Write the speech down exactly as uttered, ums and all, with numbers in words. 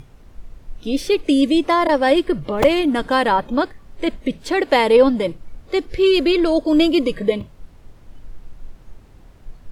किश टीवी धारावाहिक बड़े नकारात्मक ते पिच्छड़ पैरे होंदे न ते फ्ही बी लोक उ'नें गी दिखदे न।